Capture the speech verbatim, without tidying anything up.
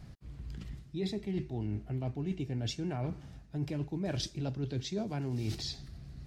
I és aquell punt en la política nacional en què el comerç i la protecció van units.